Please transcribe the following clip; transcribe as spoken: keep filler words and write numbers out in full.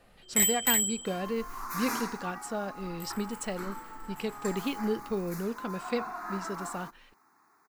som hver gang vi gør det, virkelig begrænser øh, smittetallet. Vi kan få det helt ned på nul komma fem, viser det sig.